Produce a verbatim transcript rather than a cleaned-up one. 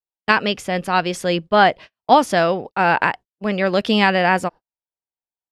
that makes sense, obviously. But also, uh, when you're looking at it as a